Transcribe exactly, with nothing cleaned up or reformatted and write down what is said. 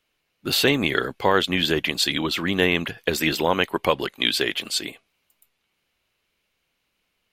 The same year, Pars News Agency was renamed as the Islamic Republic News Agency.